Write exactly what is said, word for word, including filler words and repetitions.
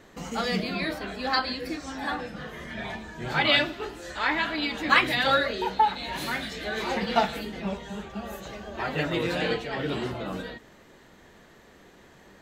Okay, do yours. Do you have a YouTube account? I do. I have a YouTube Mine's account. Dirty. Mine's dirty. I can't really do that.